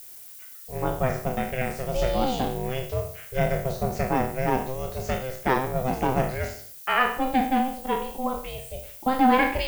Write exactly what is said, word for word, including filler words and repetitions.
Uma coisa quando é criança você gosta muito, e aí depois quando você vai ver adulto, você diz, cara, eu gostava disso. Aconteceu isso pra mim com One Piece. Quando eu era criança.